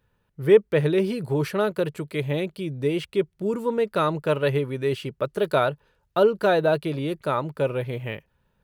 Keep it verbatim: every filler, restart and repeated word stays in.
वे पहले ही घोषणा कर चुके हैं कि देश के पूर्व में काम कर रहे विदेशी पत्रकार अल कायदा के लिए काम कर रहे हैं।